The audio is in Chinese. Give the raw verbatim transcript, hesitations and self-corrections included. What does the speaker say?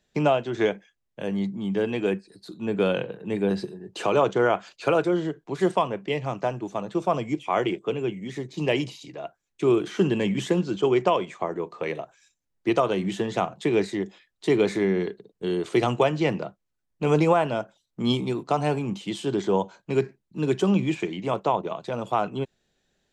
听到就是呃，你你的那个那个那个调料汁儿啊，调料汁儿是不是放在边上单独放的，就放在鱼盘里，和那个鱼是浸在一起的，就顺着那鱼身子周围倒一圈就可以了，别倒在鱼身上，这个是这个是呃非常关键的。那么另外呢，你你刚才给你提示的时候，那个那个蒸鱼水一定要倒掉，这样的话，因为